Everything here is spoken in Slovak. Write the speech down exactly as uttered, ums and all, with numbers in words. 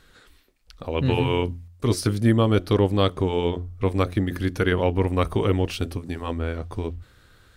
Alebo mm-hmm. proste vnímame to rovnako, rovnakými kritériami, alebo rovnako emočne to vnímame ako